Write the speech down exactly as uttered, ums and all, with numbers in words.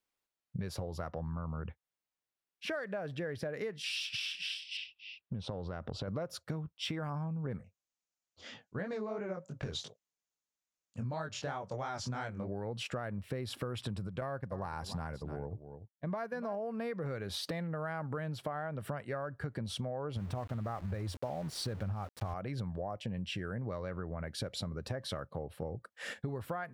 Miss Holzapfel murmured. Sure it does, Jerry said. It shh, shh, shh, Miss Holzapfel said. Let's go cheer on Remy. Remy loaded up the pistol and marched out the last night in the world, striding face first into the dark at the last, last night of the, night world. of the world. And by then the whole neighborhood is standing around Bryn's fire in the front yard cooking s'mores and talking about baseball and sipping hot toddies and watching and cheering, well, everyone except some of the Texarkana folk, who were frightened